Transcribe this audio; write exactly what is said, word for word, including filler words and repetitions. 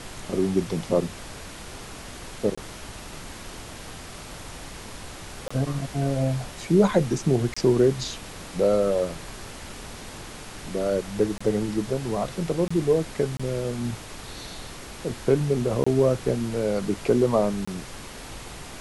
حلوين جدا فعلا. آه، في واحد اسمه هيكسو ريدج، ده ده ده ده جميل جدا. وعارف انت برضو اللي هو كان آم، الفيلم اللي هو كان آه، بيتكلم عن